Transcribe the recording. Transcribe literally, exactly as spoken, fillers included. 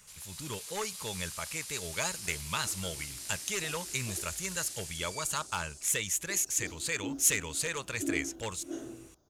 Futuro hoy con el paquete hogar de Más Móvil. Adquiérelo en nuestras tiendas o vía WhatsApp al seis tres cero cero cero cero tres tres. Por